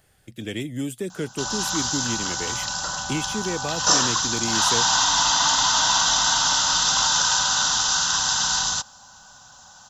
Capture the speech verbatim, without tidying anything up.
Emeklileri yüzde kırk dokuz virgül yirmi beş, işçi ve Bağkur emeklileri ise